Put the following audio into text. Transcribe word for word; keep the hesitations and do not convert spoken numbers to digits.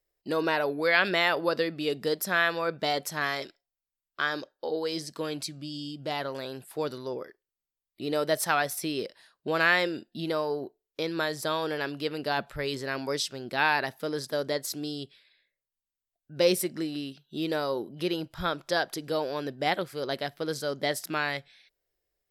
No matter where I'm at, whether it be a good time or a bad time, I'm always going to be battling for the Lord. You know, that's how I see it. When I'm, you know, in my zone and I'm giving God praise and I'm worshiping God, I feel as though that's me basically, you know, getting pumped up to go on the battlefield. Like, I feel as though that's my